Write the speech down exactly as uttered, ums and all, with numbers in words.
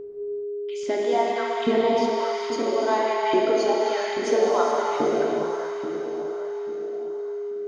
Gizakiari dagokionez, gorputzeko organoen beheko zatia bihurtzen du amniok.